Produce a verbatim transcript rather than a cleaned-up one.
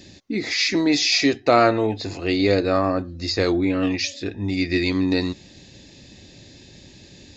Ikcem-it cciṭan, ur tebɣi ara ad d-tawi annect n yidrimen-nni.